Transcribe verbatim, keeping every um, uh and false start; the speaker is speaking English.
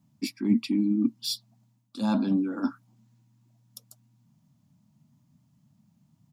straight to Stavanger.